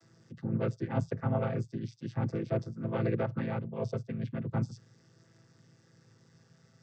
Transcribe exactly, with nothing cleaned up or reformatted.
tun, weil's die erste Kamera ist, die ich die ich hatte. Ich hatte 'ne Weile gedacht: „Na ja, du brauchst das Ding nicht mehr, du kannst es“